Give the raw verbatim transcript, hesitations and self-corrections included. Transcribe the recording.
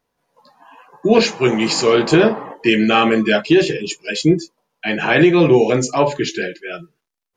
Ursprünglich sollte, dem Namen der Kirche entsprechend, ein Heiliger Lorenz aufgestellt werden.